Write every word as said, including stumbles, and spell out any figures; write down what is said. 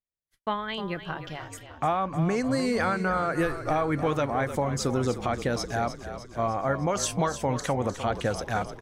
find your podcast? Um, mainly on, uh, yeah, uh, we both have iPhones, so there's a podcast app. Uh, our most smartphones come with a podcast app